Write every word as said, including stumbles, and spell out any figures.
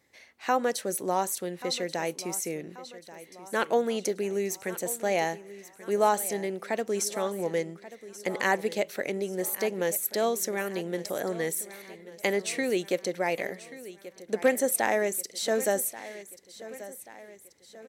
How much was lost when Fisher died too soon? Not only did we lose Princess Leia, we lost an incredibly strong woman, an advocate for ending the stigma still surrounding mental illness, and a truly gifted writer. The Princess Diarist shows us